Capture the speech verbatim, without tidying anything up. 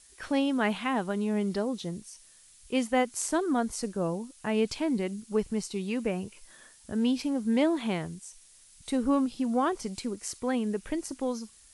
claim I have on your indulgence is that some months ago I attended, with Mister Ewbank, a meeting of mill hands, to whom he wanted to explain the principles